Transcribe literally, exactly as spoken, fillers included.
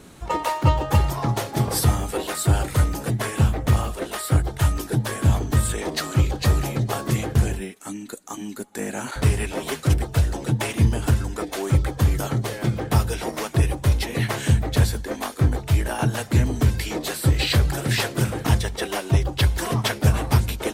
अंग अंग तेरा तेरे लिए कुछ भी कर लूंगा, तेरी मैं हर लूंगा कोई भी पीड़ा। पागल हुआ तेरे पीछे जैसे दिमाग में कीड़ा लगे, मीठी जैसे शक्कर शक्कर। आजा चला ले चक्कर चक्कर, बाकी के